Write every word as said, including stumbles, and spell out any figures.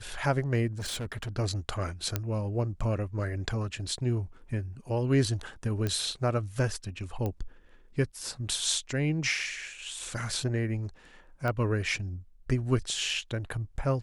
having made the circuit a dozen times, and while one part of my intelligence knew in all reason there was not a vestige of hope, yet some strange, fascinating aberration bewitched and compelled